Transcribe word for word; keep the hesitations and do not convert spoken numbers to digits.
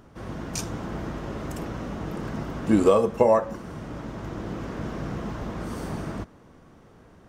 Do the other part.